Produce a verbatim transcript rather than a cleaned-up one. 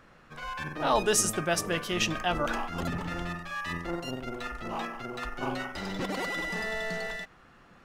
Well, this is the best vacation ever.